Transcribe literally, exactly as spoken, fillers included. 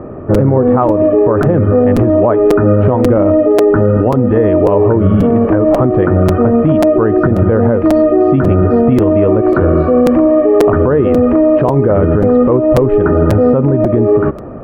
immortality for him and his wife, Chang'e. One day, while Hou Yi is out hunting, a thief breaks into their house, seeking to steal the elixirs. Afraid, Chang'e drinks both potions and suddenly begins to